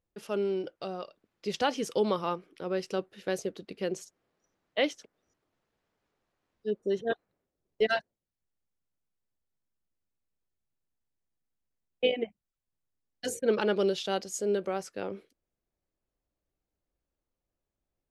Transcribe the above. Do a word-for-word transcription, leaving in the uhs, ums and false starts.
von, äh, die Stadt hieß Omaha, aber ich glaube, ich weiß nicht, ob du die kennst. Echt? Witzig, ja. Ja, nee, nee. Das ist in einem anderen Bundesstaat, das ist in Nebraska.